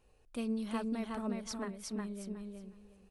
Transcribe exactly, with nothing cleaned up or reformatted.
Then you have my promise, Maximilian.